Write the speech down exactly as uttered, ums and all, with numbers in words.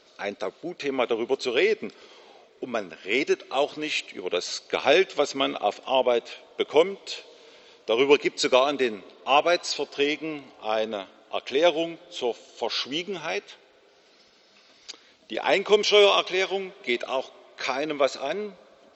ein Tabuthema, darüber zu reden. Und man redet auch nicht über das Gehalt, was man auf Arbeit bekommt. Darüber gibt es sogar in den Arbeitsverträgen eine Erklärung zur Verschwiegenheit. Die Einkommensteuererklärung geht auch keinem was an.